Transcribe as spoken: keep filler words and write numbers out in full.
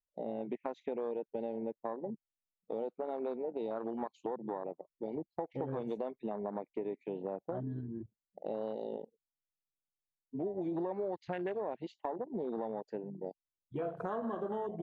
Ee, birkaç kere öğretmen evinde kaldım. Öğretmen evlerinde de yer bulmak zor bu arada. Onu çok çok Evet. önceden planlamak gerekiyor zaten. Aynen öyle. Ee, Bu uygulama otelleri var. Hiç kaldın mı uygulama otelinde? Ya kalmadım ama